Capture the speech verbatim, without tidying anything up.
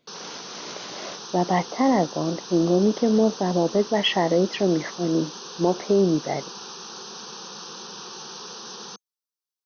و بدتر از آن، هنگامی که ما ضوابط و شرایط را می‌خوانیم، ما پی می‌بریم.